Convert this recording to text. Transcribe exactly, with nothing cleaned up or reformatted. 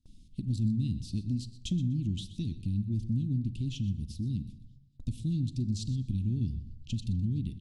It was immense, at least two meters thick, and with no indication of its length. The flames didn't stop it at all, just annoyed it.